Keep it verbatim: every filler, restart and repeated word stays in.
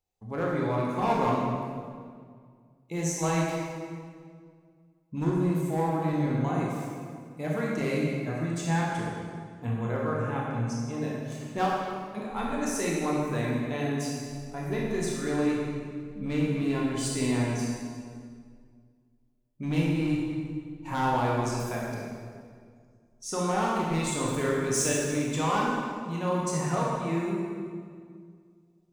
whatever you want to call them, is like moving forward in your life. Every day, every chapter, and whatever happens in it. Now, I'm going to say one thing, and I think this really made me understand maybe how I was affected. So my occupational therapist said to me, John, you know, to help you